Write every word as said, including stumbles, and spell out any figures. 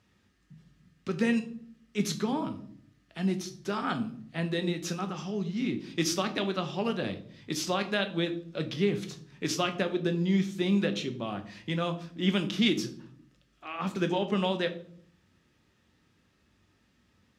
But then it's gone and it's done. And then it's another whole year. It's like that with a holiday. It's like that with a gift. It's like that with the new thing that you buy. You know, even kids, after they've opened all their